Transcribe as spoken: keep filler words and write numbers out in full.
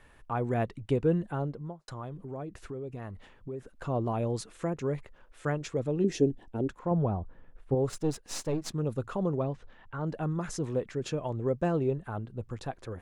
I read Gibbon and Mottime right through again, with Carlyle's Frederick, French Revolution and Cromwell, Forster's Statesmen of the Commonwealth, and a massive literature on the rebellion and the Protectorate.